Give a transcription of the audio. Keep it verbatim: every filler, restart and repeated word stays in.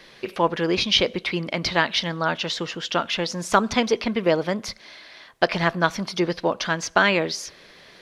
straightforward relationship between interaction and larger social structures, and sometimes it can be relevant, but can have nothing to do with what transpires.